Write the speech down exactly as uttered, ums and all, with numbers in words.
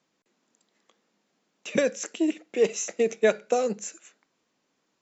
детские песни для танцев